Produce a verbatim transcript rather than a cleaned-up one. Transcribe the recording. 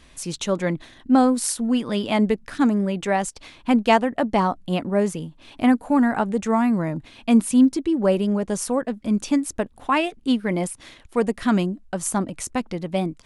These children, most sweetly and becomingly dressed, had gathered about Aunt Rosie in a corner of the drawing room and seemed to be waiting with a sort of intense but quiet eagerness for the coming of some expected event.